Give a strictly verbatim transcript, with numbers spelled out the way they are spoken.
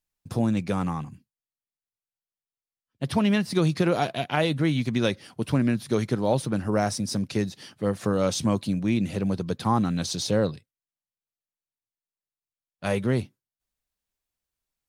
pulling a gun on him. Now, twenty minutes ago, he could have, I, I agree. You could be like, well, twenty minutes ago, he could have also been harassing some kids for, for uh, smoking weed and hit him with a baton unnecessarily. I agree.